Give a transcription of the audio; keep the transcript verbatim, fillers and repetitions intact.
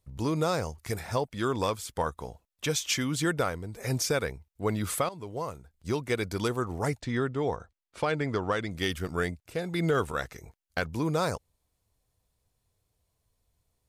Blue Nile can help your love sparkle. Just choose your diamond and setting. When you've found the one, you'll get it delivered right to your door. Finding the right engagement ring can be nerve-wracking. At Blue Nile,